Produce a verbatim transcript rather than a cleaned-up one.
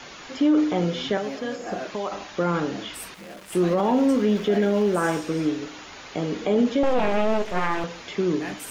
Rescue and Shelter Support Branch, Jurong Regional Library, and Engineering Drive two.